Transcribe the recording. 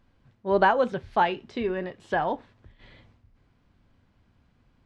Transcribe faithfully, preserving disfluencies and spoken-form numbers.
Well, that was a fight, too, in itself.